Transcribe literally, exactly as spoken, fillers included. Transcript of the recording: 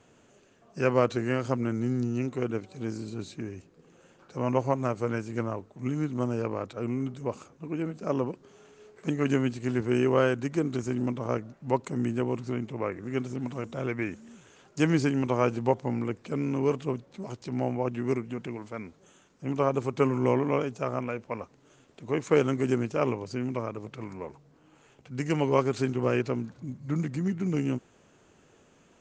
yabaate gi nga xam ne nit ñi ñi ngi koy def ci réseaux sociaux yi te man waxoon naa fene ci gannaaw li nit mën a yabaate ak lu nit di wax na ko jëme ci àll ba bañ ko jëme ci kilifa yi waaye diggante sëñ Mountakha ak bokkam yi njabootu sëñ Tuubaa gi diggante sëñ Mountakha ak taalibe yi jëmi sëñ Mountakha ci boppam la kenn wërta wax ci moom wax ju wérut joo tegul fenn sëñ Mountakha dafa tëlul loolu loolu ay caaxaan la ay pola te koy fay nañ ko jëmee ci àll ba sëñ Mountakha dafa tëlul loolu te diggam ak waa kër sëñ Tuubaa itam dund gi muy dund ak ñoom